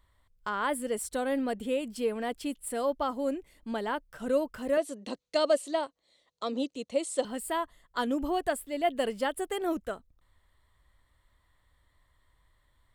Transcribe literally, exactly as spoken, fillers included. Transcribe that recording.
आज रेस्टॉरंटमध्ये जेवणाची चव पाहून मला खरोखरच धक्का बसला. आम्ही तिथे सहसा अनुभवत असलेल्या दर्जाचं ते नव्हतं.